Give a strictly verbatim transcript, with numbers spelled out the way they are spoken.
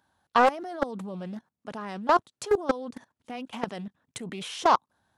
I am an old woman, but I am not too old, thank heaven, to be shocked.